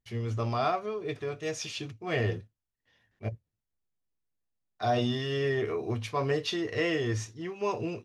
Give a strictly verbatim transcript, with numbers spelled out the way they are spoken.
filmes da Marvel, então eu tenho assistido com ele, né? Aí, ultimamente é esse. E uma, um,